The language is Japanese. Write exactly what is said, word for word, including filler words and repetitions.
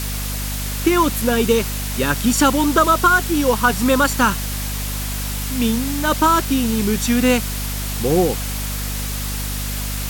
手をつないで焼きシャボン玉パーティーを始めました。みんなパーティーに夢中で、もう